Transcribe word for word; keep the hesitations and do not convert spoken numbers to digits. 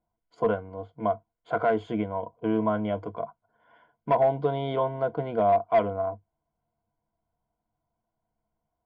ソ連の、まあ、社会主義のルーマニアとか、まあ本当にいろんな国があるな。